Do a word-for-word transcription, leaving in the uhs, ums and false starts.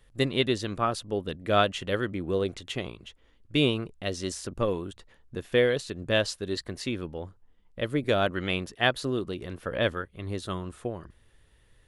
then it is impossible that God should ever be willing to change. Being, as is supposed, the fairest and best that is conceivable, every God remains absolutely and forever in his own form.